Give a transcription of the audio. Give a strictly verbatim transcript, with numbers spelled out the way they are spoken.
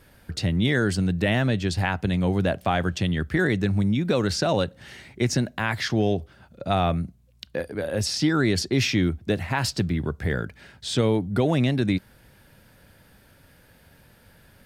ten years and the damage is happening over that five or ten year period, then when you go to sell it, it's an actual um, a, a serious issue that has to be repaired. So going into the